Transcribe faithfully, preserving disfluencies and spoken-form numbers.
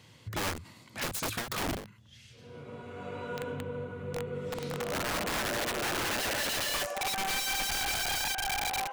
Ja, herzlich willkommen.